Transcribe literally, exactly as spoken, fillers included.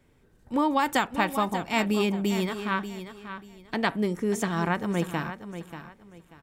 เมื่อวัดจากแพลตฟอร์มของ Airbnb นะคะอันดับหนึ่งคือสหรัฐอเมริกา